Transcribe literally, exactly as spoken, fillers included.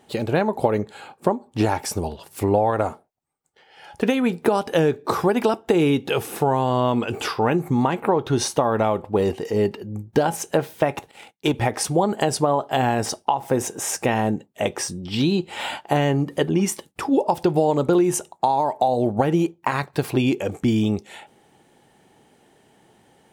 and today I'm recording from Jacksonville, Florida. Today we got a critical update from Trend Micro to start out with. It does affect Apex One as well as Office Scan X G, and at least two of the vulnerabilities are already actively being